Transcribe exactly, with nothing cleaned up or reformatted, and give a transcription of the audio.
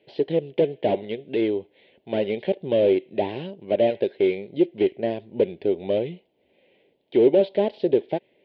sẽ thêm trân trọng những điều mà những khách mời đã và đang thực hiện giúp Việt Nam bình thường mới. Chuỗi podcast sẽ được phát